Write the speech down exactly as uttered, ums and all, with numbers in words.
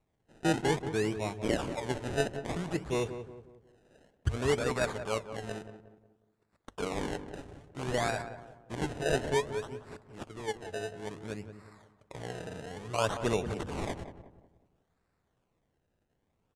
Det er bedste ved ikke her. Og hvis man så kigger på, på noget, der ikke er så godt, men nu er jeg lidt hårdt på, hvis jeg spiller over på men når jeg spiller over på